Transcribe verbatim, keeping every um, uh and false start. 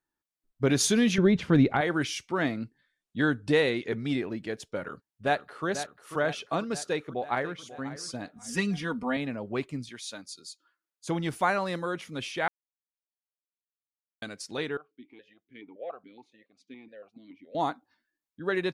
But as soon as you reach for the Irish Spring, your day immediately gets better. That crisp, that, fresh, that, unmistakable that, Irish Spring Irish scent Irish zings your brain and awakens your senses. So when you finally emerge from the shower minutes later, because you pay the water bill so you can stay in there as long as you want, you're ready to